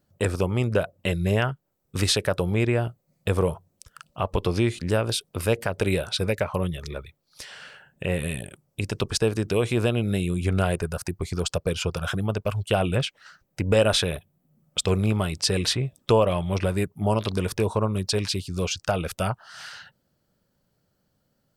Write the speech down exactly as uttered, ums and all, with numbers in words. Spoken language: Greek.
εβδομήντα εννέα δισεκατομμύρια ευρώ από το δύο χιλιάδες δεκατρία, σε δέκα χρόνια δηλαδή. Ε, είτε το πιστεύετε είτε όχι, δεν είναι η United αυτή που έχει δώσει τα περισσότερα χρήματα, υπάρχουν και άλλες. Την πέρασε στο νήμα η Chelsea, τώρα όμως, δηλαδή μόνο τον τελευταίο χρόνο η Chelsea έχει δώσει τα λεφτά.